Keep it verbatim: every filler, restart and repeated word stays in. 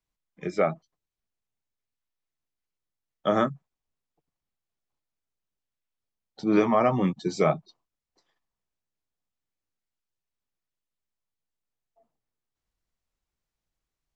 Exato. Aham. Tudo demora muito, exato.